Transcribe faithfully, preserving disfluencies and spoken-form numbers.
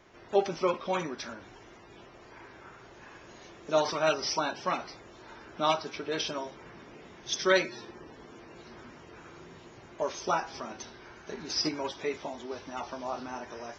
open throat coin return. It also has a slant front, not the traditional straight or flat front that you see most payphones with now from Automatic Electric.